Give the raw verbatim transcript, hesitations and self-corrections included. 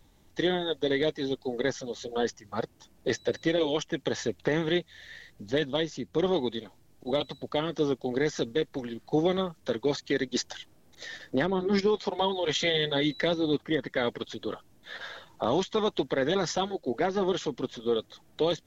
Триване на делегати за Конгреса на осемнайсети март е стартирал още през септември две хиляди двайсет и първа година, когато поканата за Конгреса бе публикувана в Търговския регистър. Няма нужда от формално решение на ИК за да открие такава процедура. А уставът определя само кога завършва процедурата, т.е.